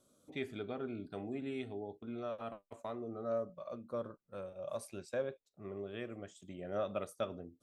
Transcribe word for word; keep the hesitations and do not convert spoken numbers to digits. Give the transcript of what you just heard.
في الإيجار التمويلي هو كل اللي أنا أعرف عنه إن أنا بأجر آه، أصل ثابت من غير ما أشتريه. يعني أنا أقدر أستخدم